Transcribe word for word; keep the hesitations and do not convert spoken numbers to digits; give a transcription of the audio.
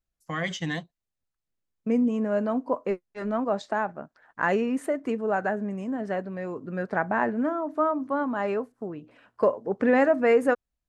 forte, né? Menino, eu não, co- eu eu não gostava. Aí, incentivo lá das meninas, já do meu, do meu trabalho, não, vamos, vamos. Aí eu fui. Co- A primeira vez eu